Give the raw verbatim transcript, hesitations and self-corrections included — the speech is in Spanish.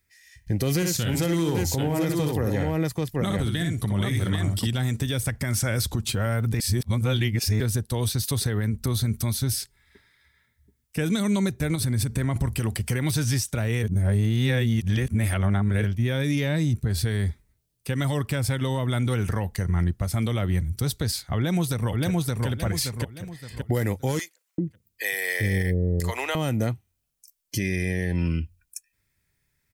Entonces, sí. un saludo. ¿Cómo van las cosas por allá? ¿Cómo van las cosas por allá? No, pues bien, como le dije, hermano, aquí la gente ya está cansada de escuchar de las ligas, de todos estos eventos. Entonces, que es mejor no meternos en ese tema porque lo que queremos es distraer. Ahí, ahí, le déjalo un hambre el día de día y pues, eh, qué mejor que hacerlo hablando del rock, hermano, y pasándola bien. Entonces, pues, hablemos de rock. Hablemos de rock. ¿Qué le parece? Bueno, hoy, eh, con una banda que...